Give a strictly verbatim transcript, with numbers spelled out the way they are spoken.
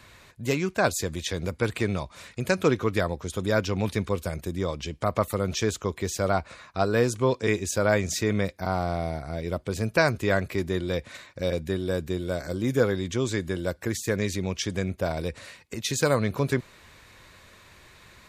di aiutarsi a vicenda, perché no? Intanto ricordiamo questo viaggio molto importante di oggi, Papa Francesco che sarà a Lesbo e sarà insieme a, ai rappresentanti anche del, eh, del, del leader religiosi del cristianesimo occidentale, e ci sarà un incontro